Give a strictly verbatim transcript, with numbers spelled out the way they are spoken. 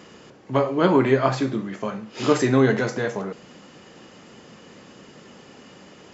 But why would they ask you to refund? Because they know you're just there for the